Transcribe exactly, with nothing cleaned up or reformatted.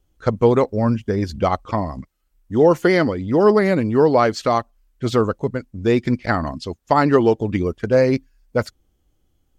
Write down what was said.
Kubota Orange Days dot com. Your family, your land, and your livestock deserve equipment they can count on. So find your local dealer today. That's